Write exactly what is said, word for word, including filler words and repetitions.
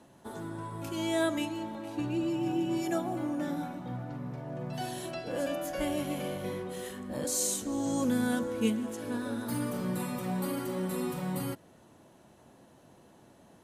che amici non ha per te nessuna pietà.